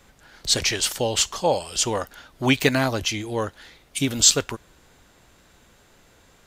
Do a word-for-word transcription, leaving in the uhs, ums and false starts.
such as false cause or weak analogy or even slippery.